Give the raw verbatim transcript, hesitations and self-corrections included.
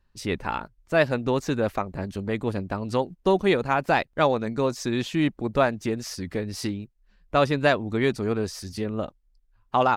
谢他，在很多次的访谈准备过程当中，多亏有他在，让我能够持续不断坚持更新，到现在五个月左右的时间了。好啦，